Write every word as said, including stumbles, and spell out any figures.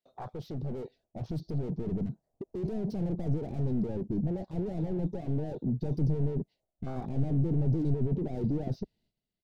আকস্মিকভাবে অসুস্থ হয়ে পড়বে না। এটা হচ্ছে আমার কাজের আনন্দ আর কি। মানে আমি আমার মতে আমরা যত ধরনের আমাদের মধ্যে ইনোভেটিভ আইডিয়া আসে